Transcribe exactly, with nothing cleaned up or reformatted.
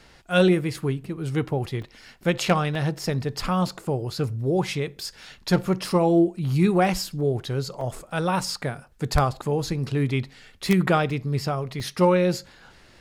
Earlier this week, it was reported that China had sent a task force of warships to patrol U S waters off Alaska. The task force included two guided missile destroyers,